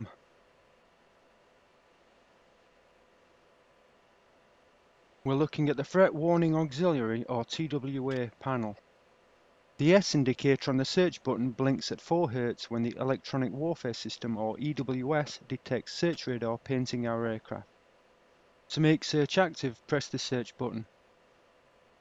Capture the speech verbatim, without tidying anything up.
We're looking at the Threat Warning Auxiliary or T W A panel. The S indicator on the search button blinks at four hertz when the Electronic Warfare System or E W S detects search radar painting our aircraft. To make search active, press the search button.